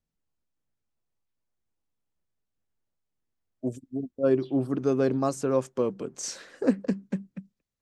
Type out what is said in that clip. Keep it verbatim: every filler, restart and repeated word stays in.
O verdadeiro, o verdadeiro Master of Puppets.